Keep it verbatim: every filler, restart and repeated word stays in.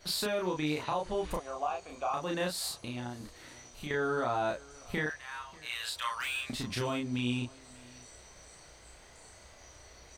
episode will be helpful for your life and godliness, and here, uh, here now is Doreen to join me